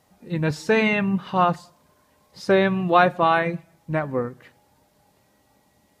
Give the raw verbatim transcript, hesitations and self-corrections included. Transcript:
in the same host, same Wi-Fi network.